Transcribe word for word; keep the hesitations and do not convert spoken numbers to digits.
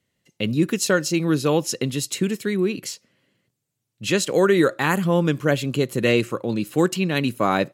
and you could start seeing results in just two to three weeks. Just order your at-home impression kit today for only fourteen ninety-five